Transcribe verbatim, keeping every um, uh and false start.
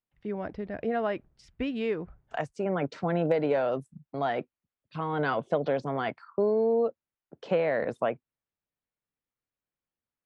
if you want to know, you know, like just be you. I've seen like twenty videos, like calling out filters. I'm like, who cares? Like,